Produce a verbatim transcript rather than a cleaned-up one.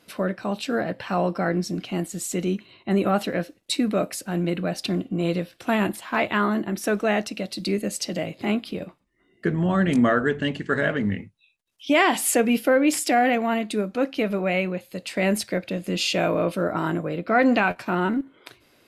horticulture at Powell Gardens in Kansas City and the author of two books on Midwestern native plants. Hi, Alan. I'm so glad to get to do this today. Thank you. Good morning, Margaret. Thank you for having me. Yes. So before we start, I want to do a book giveaway with the transcript of this show over on a way to garden dot com.